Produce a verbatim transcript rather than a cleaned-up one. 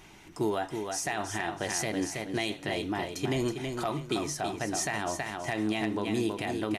của Saoหาเปอร์เซ็นต์ในไตรมาสที่หนึ่งของปีสองพันยี่สิบทางยังบ่มีการลง